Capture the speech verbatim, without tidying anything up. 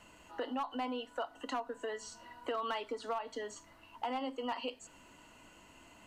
but not many ph- photographers, filmmakers, writers, and anything that hits